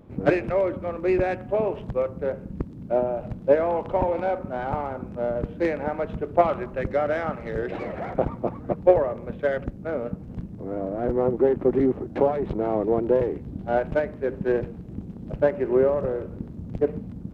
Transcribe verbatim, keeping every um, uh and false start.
I didn't know it was going to be that close, but uh, uh, they're all calling up now and uh, seeing how much deposit they got down here. So four of them this afternoon. Well, I'm, I'm grateful to you for twice now in one day. I think that uh, I think that we ought to get